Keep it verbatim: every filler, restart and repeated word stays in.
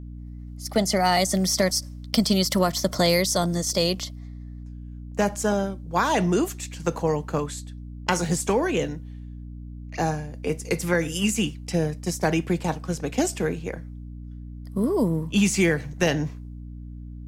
squints her eyes and starts continues to watch the players on the stage. That's uh, why I moved to the Coral Coast. As a historian, uh, it's it's very easy to, to study pre-cataclysmic history here. Ooh. Easier than